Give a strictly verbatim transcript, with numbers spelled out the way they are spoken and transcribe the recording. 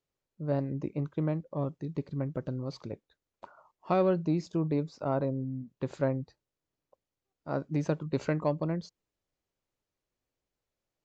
when the increment or the decrement button was clicked. However, these two divs are in different, uh, these are two different components.